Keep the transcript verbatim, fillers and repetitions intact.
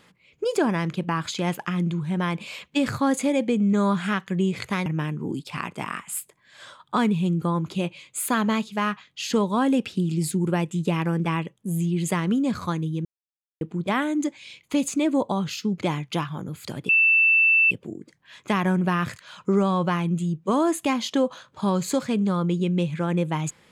میدانم که بخشی از اندوه من به خاطر به ناحق ریختن من روی کرده است. آن هنگام که سمک و شغال پیلزور و دیگران در زیرزمین خانه بودند، فتنه و آشوب در جهان افتاده بود. در آن وقت راوندی بازگشت و پاسخ نامه مهران وزیر